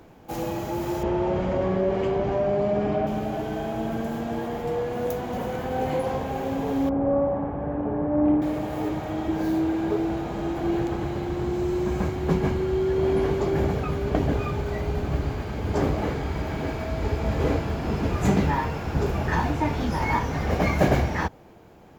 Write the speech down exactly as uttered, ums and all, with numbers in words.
次は神崎川。